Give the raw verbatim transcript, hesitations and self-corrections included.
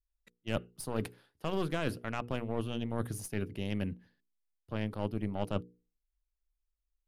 Yep. So like a ton of those guys are not playing Warzone anymore because of the state of the game, and playing Call of Duty multi